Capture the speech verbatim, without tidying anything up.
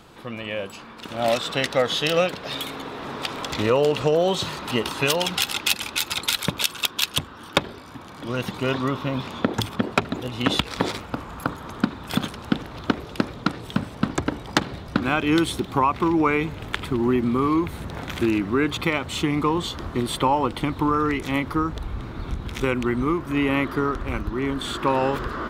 from the edge. Now let's take our sealant. The old holes get filled with good roofing adhesive. And that is the proper way to remove the ridge cap shingles, install a temporary anchor, then remove the anchor and reinstall